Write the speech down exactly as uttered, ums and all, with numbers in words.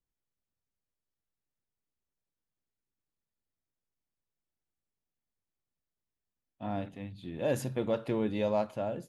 Ah, entendi. É, você pegou a teoria lá atrás,